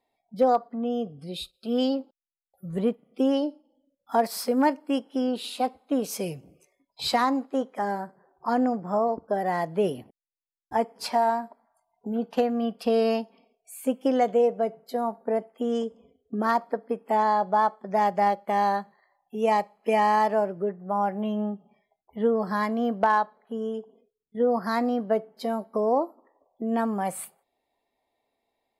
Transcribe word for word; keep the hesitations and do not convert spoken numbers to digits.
जो अपनी दृष्टि, वृत्ति और स्मृति की शक्ति से शांति का अनुभव करा दे। अच्छा, मीठे मीठे सिकिलदे बच्चों प्रति माता पिता बाप दादा का याद प्यार और गुड मॉर्निंग। रूहानी बाप की रूहानी बच्चों को नमस्ते।